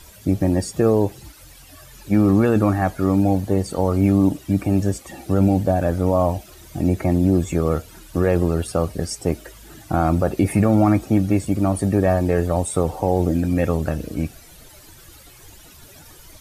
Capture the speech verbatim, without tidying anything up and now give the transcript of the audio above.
you can still, you really don't have to remove this, or you you can just remove that as well, and you can use your regular selfie stick. Uh, but if you don't want to keep this, you can also do that, and there's also a hole in the middle that you